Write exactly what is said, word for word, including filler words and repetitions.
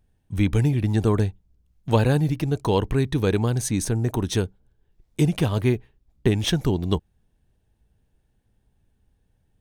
വിപണി ഇടിഞ്ഞതോടെ വരാനിരിക്കുന്ന കോർപ്പറേറ്റ് വരുമാന സീസണിനെക്കുറിച്ച് എനിക്ക് ആകെ ടെൻഷൻ തോന്നുന്നു.